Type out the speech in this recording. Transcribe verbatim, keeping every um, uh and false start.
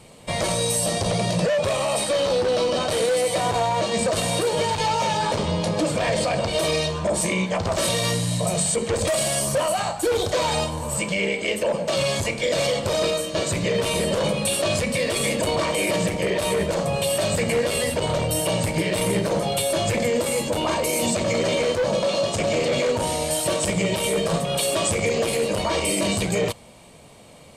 Eu gosto da nega, dos pés, vai, mãozinha pra baixo o pescoço, pra lá, ziquiriquito, ziquiriquito, ziquiriquito, ziquiriquito, Maria, ziquiriquito, ziquiriquito, ziquiriquito, ziquiriquito, Maria, ziquiriquito, ziquiriquito, ziquiriquito, ziquiriquito, Maria, ziquiriquito.